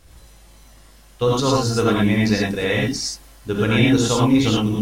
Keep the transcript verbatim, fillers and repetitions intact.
Tots els esdeveniments entre ells depenien de somnis on